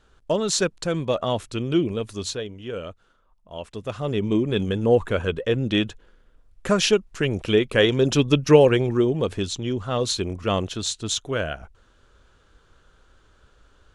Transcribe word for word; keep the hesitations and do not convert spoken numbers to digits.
On a September afternoon of the same year, after the honeymoon in Minorca had ended, Cushat Prinkly came into the drawing-room of his new house in Grantchester Square.